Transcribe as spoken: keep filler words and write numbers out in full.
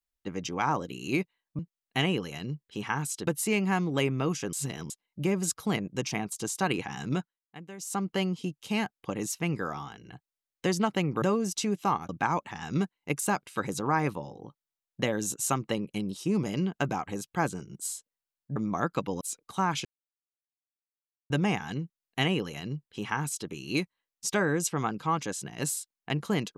individuality. An alien, he has to, but seeing him lay motionless gives Clint the chance to study him, and there's something he can't put his finger on. There's nothing those two thought about him, except for his arrival. There's something inhuman about his presence. Remarkable clash. The man, an alien, he has to be, stirs from unconsciousness, and Clint